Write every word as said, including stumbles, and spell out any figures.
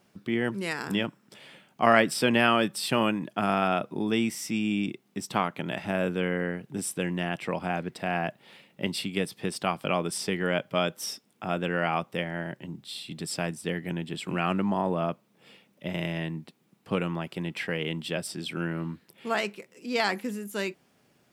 beer. Yeah. Yep. All right, so now it's showing uh, Lacey is talking to Heather. This is their natural habitat, and she gets pissed off at all the cigarette butts uh, that are out there, and she decides they're going to just round them all up and put them like in a tray in Jess's room. Like, yeah, because it's like